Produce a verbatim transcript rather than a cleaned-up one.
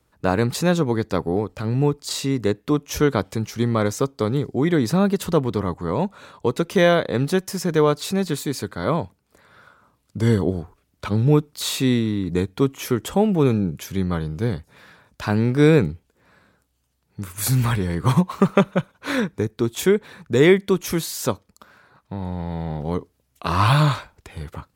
나름 친해져 보겠다고 당모치, 넷도출 같은 줄임말을 썼더니 오히려 이상하게 쳐다보더라고요. 어떻게 해야 엠지세대와 친해질 수 있을까요? 네, 오, 당모치, 넷도출 처음 보는 줄임말인데 당근, 무슨 말이야 이거? 넷도출, 내일 또 출석. 어, 어, 아, 대박.